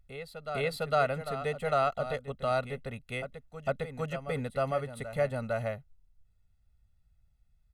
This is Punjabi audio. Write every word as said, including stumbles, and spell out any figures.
ਇਹ ਸਧਾਰਨ ਸਿੱਧੇ ਚੜ੍ਹਾਅ ਅਤੇ ਉਤਾਰ ਦੇ ਤਰੀਕੇ ਅਤੇ ਕੁਝ ਭਿੰਨਤਾਵਾਂ ਵਿੱਚ ਸਿੱਖਿਆ ਜਾਂਦਾ ਹੈ।